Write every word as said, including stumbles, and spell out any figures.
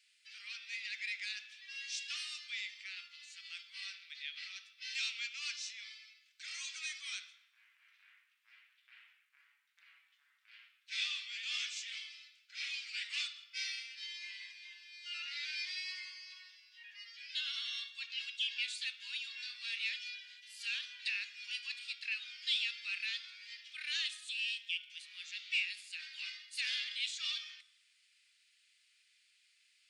Трудный агрегат, чтобы капал самогон мне в рот днем и ночью, круглый год. Днем и ночью, круглый год. Ну, вот люди между собою говорят за такой вот хитроумный аппарат. Просидеть, быть может, без забот, залишен.